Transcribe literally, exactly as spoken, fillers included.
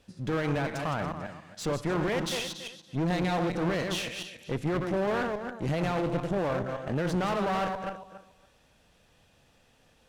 during that time. So if you're rich, you hang out with the rich. If you're poor, you hang out with the poor. And there's not a lot